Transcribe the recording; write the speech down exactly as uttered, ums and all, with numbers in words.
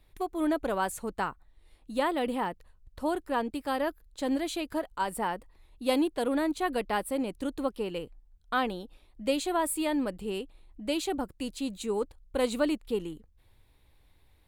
महत्त्वपूर्ण प्रवास होता. या लढ्यात थोर क्रांतिकारक चंद्रशेखर आझाद यांनी तरुणांच्या गटाचे नेतृत्व केले आणि देशवासियांमध्ये देशभक्तीची ज्योत प्रज्वलित केली.